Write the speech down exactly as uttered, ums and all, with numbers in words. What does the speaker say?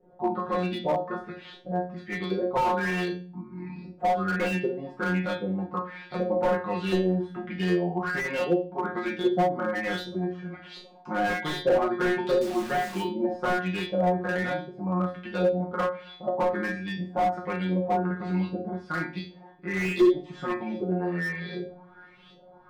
Conto fare dei podcast, eh, ti spiego delle cose, mh, cose magari giuste, mi dai conto, ecco, fare cose stupide o oscene, oppure cose che fanno per me eh, questo è uno di quei buttati i messaggi dei canali Telegram che sembrano una stupidezza, però a qualche mese di distanza poi vengono fuori delle cose molto interessanti e ci sono comunque delle